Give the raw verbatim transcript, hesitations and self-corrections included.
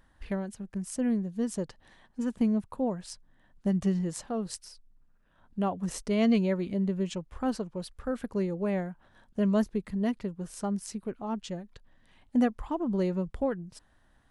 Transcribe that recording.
appearance of considering the visit as a thing of course, than did his hosts. Notwithstanding every individual present was perfectly aware that it must be connected with some secret object, and that probably of importance,